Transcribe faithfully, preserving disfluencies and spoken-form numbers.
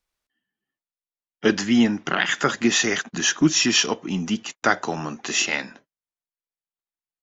It wie in prachtich gesicht de skûtsjes op yn dyk takommen te sjen.